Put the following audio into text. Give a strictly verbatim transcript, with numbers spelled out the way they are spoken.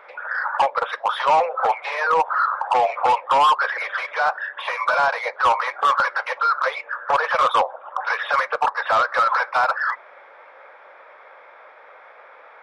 con persecución, con miedo, con, con todo lo que significa sembrar en este momento el enfrentamiento del país, por esa razón, precisamente porque sabe que va a enfrentar